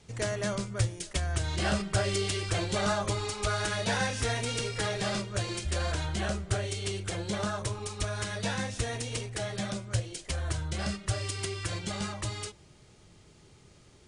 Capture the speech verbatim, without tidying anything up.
لبيك لبيك اللهم لا شريك لبيك لبيك اللهم لا شريك لبيك لبيك اللهم